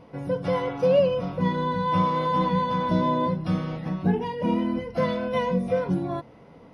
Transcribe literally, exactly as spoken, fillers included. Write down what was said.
Sukacita bergandeng tangan semua.